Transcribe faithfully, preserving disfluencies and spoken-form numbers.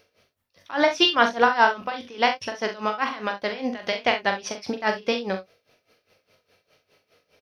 Alles viimasel ajal on Balti lätlased oma vähemate vendade edendamiseks midagi teinud.